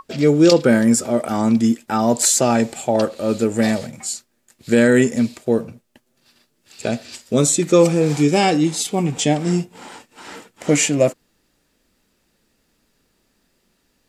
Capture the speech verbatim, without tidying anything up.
Your wheel bearings are on the outside part of the railings. Very important. Okay? Once you go ahead and do that, you just want to gently push your left